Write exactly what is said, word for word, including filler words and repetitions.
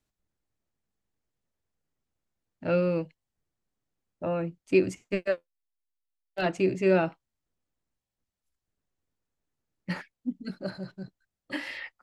Ừ, rồi chịu chưa? Chịu chưa?